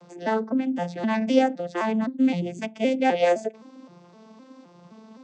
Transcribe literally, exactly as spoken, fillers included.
La documentación al día, tú sabes, no me dice que ya había